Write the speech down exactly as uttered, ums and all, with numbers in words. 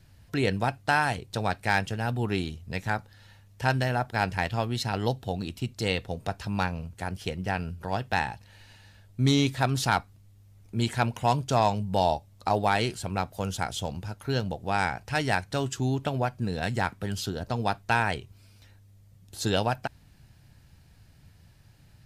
เปลี่ยนวัดใต้จังหวัดกาญจนบุรีนะครับท่านได้รับการถ่ายทอดวิชาลบผงอิทธิเจผงปัทมังการเขียนยันร้อยแปดมีคำศัพท์มีคำคล้องจองบอกเอาไว้สำหรับคนสะสมพระเครื่องบอกว่าถ้าอยากเจ้าชู้ต้องวัดเหนืออยากเป็นเสือต้องวัดใต้เสือวัดใต้